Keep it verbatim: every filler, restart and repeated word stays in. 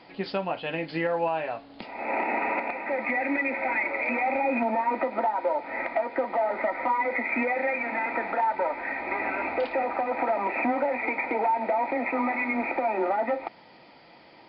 Thank you so much. N eight Z R Y up. Echo Germany five, Sierra United Bravo. Echo Golf five, Sierra United Bravo. This is a special call from Sugar sixty-one Dolphin Submarine in Spain. Roger.